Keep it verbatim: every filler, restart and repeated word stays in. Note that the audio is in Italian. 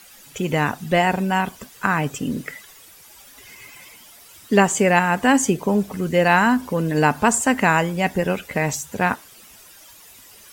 diretti da Bernhard Haitink. La serata si concluderà con la passacaglia per orchestra